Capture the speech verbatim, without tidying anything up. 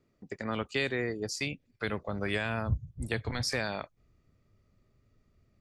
gente que no lo quiere y así, pero cuando ya, ya comencé a,